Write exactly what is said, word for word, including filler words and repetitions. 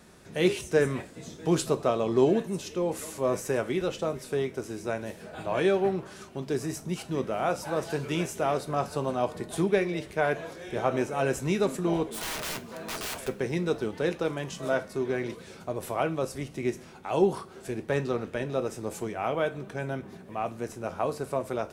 echtem Pustertaler Lodenstoff, war sehr widerstandsfähig, das ist eine Neuerung und es ist nicht nur das, was den Dienst ausmacht, sondern auch die Zugänglichkeit. Wir haben jetzt alles Niederflur, für behinderte und ältere Menschen leicht zugänglich, aber vor allem, was wichtig ist, auch für die Pendlerinnen und Pendler, dass sie noch früh arbeiten können, am Abend, wenn sie nach Hause fahren, vielleicht